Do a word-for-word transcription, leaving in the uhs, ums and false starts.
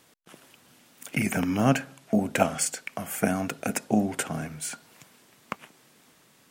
Either mud or dust are found at all times.